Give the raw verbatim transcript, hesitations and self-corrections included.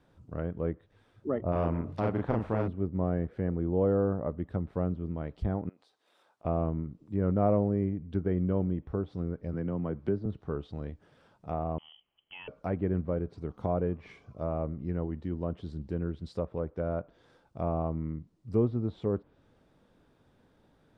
right? Like, right. Um, I've become friends with my family lawyer. I've become friends with my accountant. Um, you know, not only do they know me personally and they know my business personally, um, I get invited to their cottage. Um, you know, we do lunches and dinners and stuff like that. Um, those are the sorts